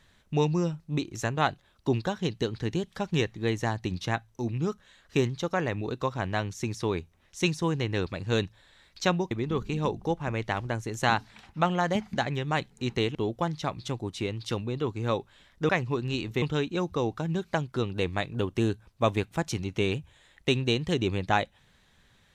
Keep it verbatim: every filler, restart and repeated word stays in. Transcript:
Mùa mưa bị gián đoạn cùng các hiện tượng thời tiết khắc nghiệt gây ra tình trạng úng nước, khiến cho các loài muỗi có khả năng sinh sôi, sinh sôi nảy nở mạnh hơn. Trong bối cảnh biến đổi khí hậu C O P hai mươi tám đang diễn ra, Bangladesh đã nhấn mạnh y tế là yếu tố quan trọng trong cuộc chiến chống biến đổi khí hậu, đối cảnh hội nghị về đồng thời yêu cầu các nước tăng cường đẩy mạnh đầu tư vào việc phát triển y tế. Tính đến thời điểm hiện tại,